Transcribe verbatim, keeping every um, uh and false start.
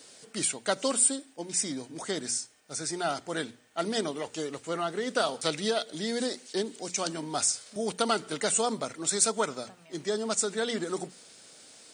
Piso, catorce homicidios, mujeres asesinadas por él, al menos de los que los fueron acreditados. Saldría libre en ocho años más. Hugo Bustamante, el caso Ámbar, no sé si se acuerda, en diez años más saldría libre. No